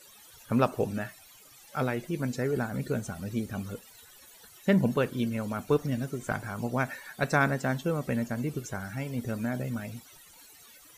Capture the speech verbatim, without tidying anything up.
สำหรับผมนะอะไรที่มันใช้เวลาไม่เกินสามนาทีทำเถอะเช่นผมเปิดอีเมลมาปุ๊บเนี่ยนักศึกษาถามบอกว่าอาจารย์อาจารย์ช่วยมาเป็นอาจารย์ที่ปรึกษาให้ในเทอมหน้าได้ไหม